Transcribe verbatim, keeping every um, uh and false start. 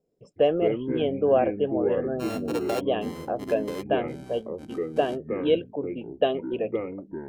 Está emergiendo arte moderno en Azerbaiyán, Afganistán, Tayikistán y el Kurdistán iraquí.